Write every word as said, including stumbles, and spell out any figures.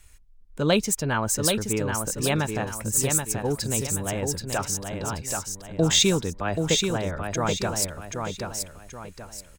The latest analysis the latest reveals analysis that the M F S consists of alternating layers of dust and ice, all shielded by a thick layer of dry dust.